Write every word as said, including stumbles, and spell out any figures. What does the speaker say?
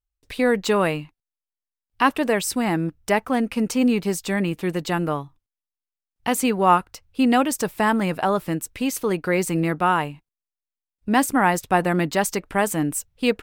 Pure joy. After their swim, Declan continued his journey through the jungle. As he walked, he noticed a family of elephants peacefully grazing nearby. Mesmerized by their majestic presence, he approached